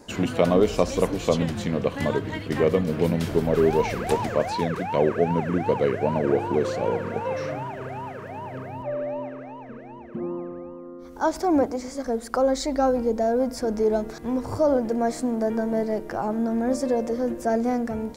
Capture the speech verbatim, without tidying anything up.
სულისთანავე სასწრაფო სამედიცინო დახმარებითი ბრიგადა მუგონო მდგომარეობაში მყოფი პაციენტი დაუყოვნებლივ გადაიყვანა უახლოეს საავადმყოფოში. ასთორმეტის შესახებ სკოლაში გავიგე და ვიცოდი, რომ მხოლოდ მაშინ უნდა და მე ამ ნომერზე, როდესაც ძალიან გამიჩნდა.